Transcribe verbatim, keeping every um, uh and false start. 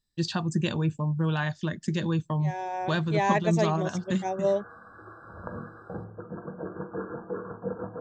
just travel to get away from real life, like to get away from yeah. whatever the yeah, problems are. That I'm